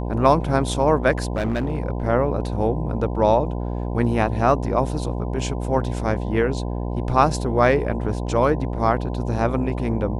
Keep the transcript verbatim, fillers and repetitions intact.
and long time sore vexed by many a peril at home and abroad, when he had held the office of a bishop forty-five years, he passed away and with joy departed to the heavenly kingdom,